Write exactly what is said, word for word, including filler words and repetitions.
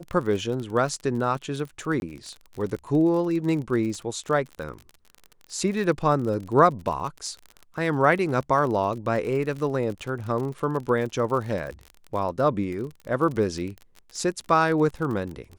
provisions rest in notches of trees, where the cool evening breeze will strike them. Seated upon the grub box, I am writing up our log by aid of the lantern hung from a branch overhead, while W, ever busy, sits by with her mending.